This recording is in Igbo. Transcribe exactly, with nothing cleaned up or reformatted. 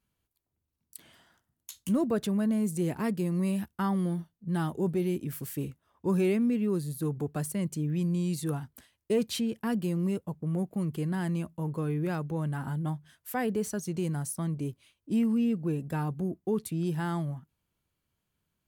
N'ụbọchị Wenesde, a ga-enwe anwụ na obere ifufe, ohere mmiri ozizo bụ pasentị iri n'izu a. Echi a ga-enwe okpomọkụ nke naanị ogo iri abụọ na anọ. Fraịde, Satọde na Sọnde, ihu igwe ga-abụ otu ihe ahụ.